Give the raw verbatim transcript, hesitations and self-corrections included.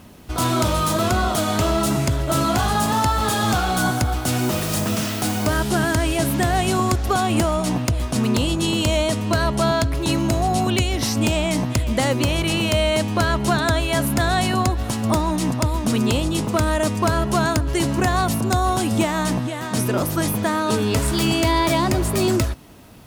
Папа, я знаю твое мнение, папа, к нему лишнее доверие. Папа, я знаю, он, он мне не пара. Папа, ты прав, но я взрослый стал, и если я рядом с ним,